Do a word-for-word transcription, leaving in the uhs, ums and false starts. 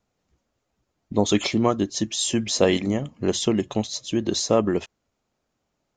Dans ce climat de type sub-sahélien, le sol est constitué de sable fin.